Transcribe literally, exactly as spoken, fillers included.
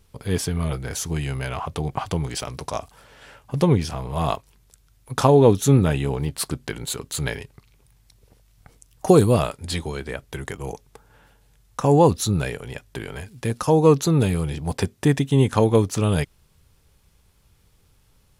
エーエスエムアール ですごい有名なハト、ハトムギさんとか、ハトムギさんは顔が映んないように作ってるんですよ、常に。声は地声でやってるけど、顔は映んないようにやってるよね。で、顔が映んないように、もう徹底的に顔が映らない